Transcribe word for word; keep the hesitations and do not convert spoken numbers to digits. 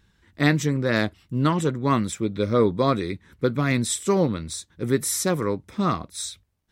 entering there not at once with the whole body, but by instalments of its several parts.